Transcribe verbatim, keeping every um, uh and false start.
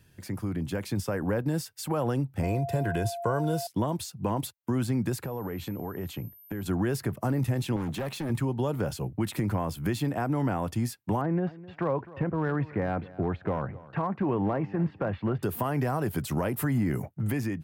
Include injection site redness, swelling, pain, tenderness, firmness, lumps, bumps, bruising, discoloration, or itching. There's a risk of unintentional injection into a blood vessel, which can cause vision abnormalities, blindness, stroke, temporary scabs, or scarring. Talk to a licensed specialist to find out if it's right for you. Visit